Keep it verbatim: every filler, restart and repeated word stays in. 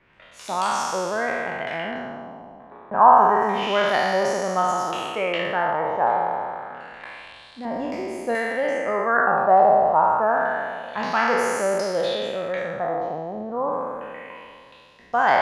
stop over and all of this is worth it, and most of the muscles will stay inside the chest. Now you can serve this over a bed of pasta. I find it so delicious over some fettuccine noodles, but